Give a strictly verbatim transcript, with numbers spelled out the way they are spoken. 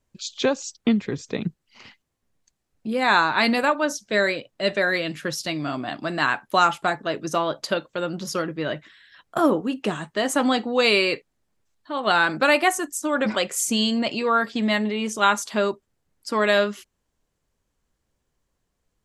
It's just interesting. Yeah, I know that was very a very interesting moment when that flashback light was all it took for them to sort of be like, oh, we got this. I'm like, wait, hold on. But I guess it's sort of like seeing that you are humanity's last hope, sort of.